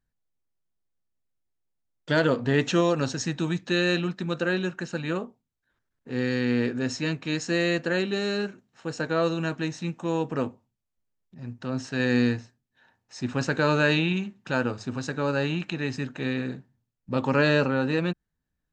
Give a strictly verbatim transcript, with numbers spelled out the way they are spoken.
Claro, de hecho, no sé si tuviste el último tráiler que salió. Eh, decían que ese tráiler fue sacado de una Play cinco Pro. Entonces, si fue sacado de ahí, claro, si fue sacado de ahí, quiere decir que va a correr relativamente.